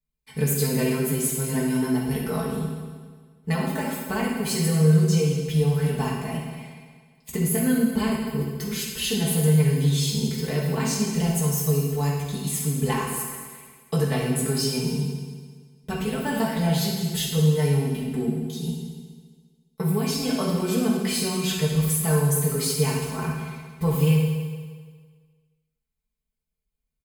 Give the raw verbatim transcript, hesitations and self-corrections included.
rozciągającej swoje ramiona na pergoli. Na ławkach w parku siedzą ludzie i piją herbatę. W tym samym parku, tuż przy nasadzeniach wiśni, które właśnie tracą swoje płatki i swój blask, oddając go ziemi. Papierowe wachlarzyki przypominają bibułki. Właśnie odłożyłam książkę powstałą z tego światła. Powie...